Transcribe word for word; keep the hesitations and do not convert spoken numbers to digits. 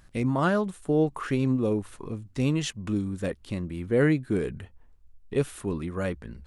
A mild full cream loaf of Danish blue that can be very good if fully ripened.